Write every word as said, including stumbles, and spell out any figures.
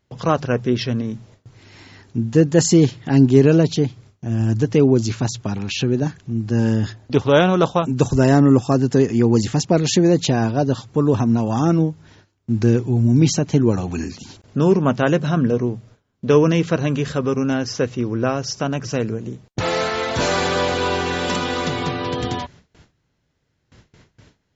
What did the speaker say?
فقرات را پیژني. د دسې انګیرله چې دته یو وظیفه سپارل شوې ده د د خدایانو لخوا د خدایانو لخوا دته یو وظیفه سپارل شوې ده چې هغه د خپلو همنوعانو د عمومي سطح لوړول دي. نور مطالب هم لرو. د اونۍ فرهنګي خبرونه صفي الله ستانکزی لولي.